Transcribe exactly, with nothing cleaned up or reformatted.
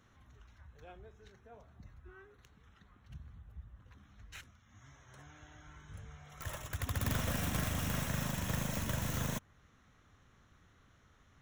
Is that Missus Estella?